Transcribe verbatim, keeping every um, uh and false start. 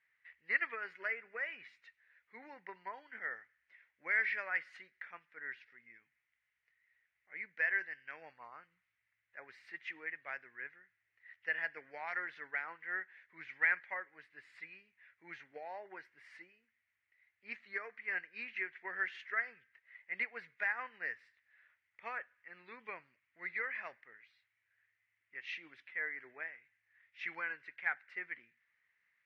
Nineveh is laid waste. Who will bemoan her? Where shall I seek comforters for you? Are you better than Noaman, that was situated by the river, that had the waters around her, whose rampart was the sea, whose wall was the sea? Ethiopia and Egypt were her strength, and it was boundless. Put and Lubim were your helpers. Yet she was carried away. She went into captivity.